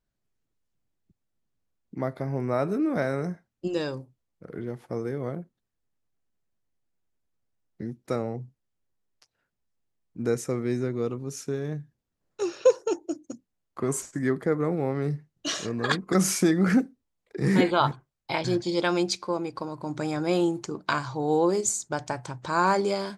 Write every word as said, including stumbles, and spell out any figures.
Macarronada não é, né? Não. Eu já falei, olha. Então, dessa vez agora você conseguiu quebrar um homem. Eu não consigo. Mas, ó, a gente geralmente come como acompanhamento arroz, batata palha,